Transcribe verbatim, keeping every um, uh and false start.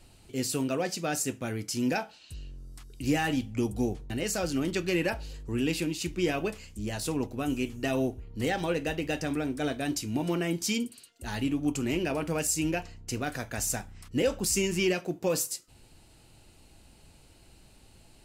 Esonga lwaki ba separatinga lyali ddogo. Naye sawa zino wenjogerera relationship yaabwe yasobola okubanga eddawo. Naye amawole gadde gatambula nga galaga nti Momo nineteen ali lubuto naye nga abantu abasinga tebakakasa. Naye okusinziira ku post